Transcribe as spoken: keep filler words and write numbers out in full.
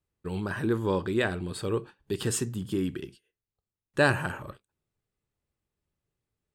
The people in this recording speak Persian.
اون محل واقعی الماسا رو به کس دیگه‌ای بگه. در هر حال